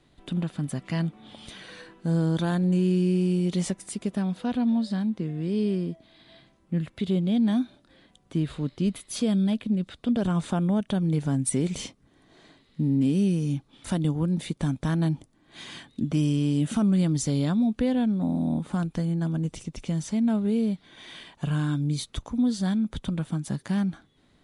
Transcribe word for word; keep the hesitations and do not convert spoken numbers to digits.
mitondra fanjakana. Raha ny resakitsika tamin'ny fara moa zany dia hoe ny olom-pirenena dia voadidy tsy anaiky ny mpitondra raha mifanohatra amin'ny evanjely ny fanehoany ny fitantanany. Dia fanohy amin'izay ihany mon père no fanontaniana manetikitika ny saina hoe raha misy tokoa moa zany ny mpitondra fanjakana